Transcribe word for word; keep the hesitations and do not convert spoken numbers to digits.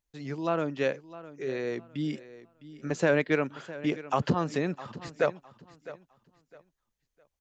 yıllar önce e, bir mesela örnek veriyorum bir atan senin işte